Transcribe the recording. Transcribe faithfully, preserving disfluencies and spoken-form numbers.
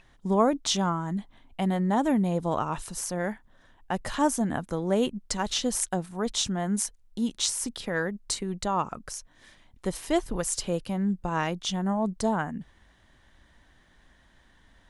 Lord John and another naval officer, a cousin of the late Duchess of Richmond's, each secured two dogs. The fifth was taken by General Dunn.